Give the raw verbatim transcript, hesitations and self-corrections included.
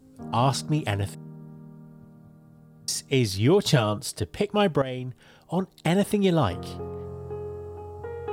Ask Me Anything. This is your chance to pick my brain on anything you like.